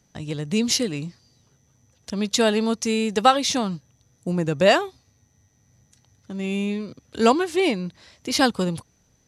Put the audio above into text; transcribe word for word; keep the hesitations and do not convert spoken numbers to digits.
הילדים שלי תמיד שואלים אותי, דבר ראשון, הוא מדבר? אני לא מבין. תשאל קודם